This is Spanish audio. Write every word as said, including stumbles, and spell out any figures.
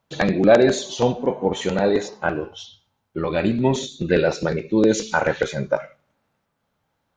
Los números angulares son proporcionales a los logaritmos de las magnitudes a representar.